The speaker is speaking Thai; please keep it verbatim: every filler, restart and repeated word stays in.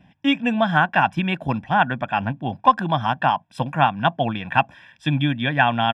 อีกหนึ่งมหากาพย์ที่ไม่ควรพลาดโดยประการทั้งปวงก็คือมหากาพย์สงครามนโปเลียนครับซึ่งยืดเยื้อยาวนาน